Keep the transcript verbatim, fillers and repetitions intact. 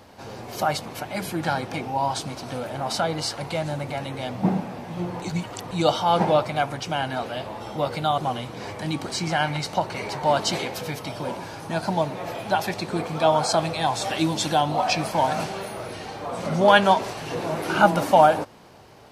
Facebook for every day. People ask me to do it, and I'll say this again and again and again. You're a hard-working average man out there, working hard money, then he puts his hand in his pocket to buy a ticket for fifty quid. Now, come on, that fifty quid can go on something else, but he wants to go and watch you fight. Why not have the fight?